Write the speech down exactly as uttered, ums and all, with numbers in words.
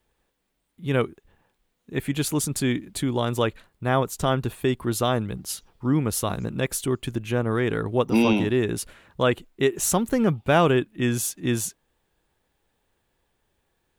you know, if you just listen to, to lines like, now it's time to fake resignments, room assignment next door to the generator, what the mm. fuck it is. Like, it something about it is is